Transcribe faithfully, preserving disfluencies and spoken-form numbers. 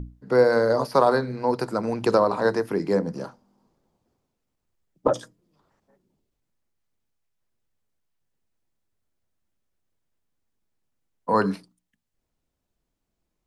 بأثر عليه نقطة ليمون كده ولا حاجة تفرق جامد يعني. بس قول.